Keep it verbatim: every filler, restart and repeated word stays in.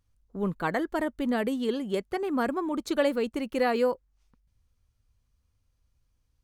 உன் கடல் பரப்பின் அடியில் எத்தனை மர்ம முடிச்சுகளை வைத்திருக்கிறாயோ...